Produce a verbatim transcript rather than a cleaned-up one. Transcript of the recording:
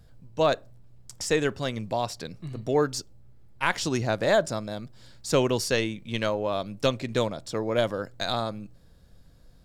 But say they're playing in Boston. Mm-hmm. The boards actually have ads on them. So it'll say, you know, um, Dunkin' Donuts or whatever. Um,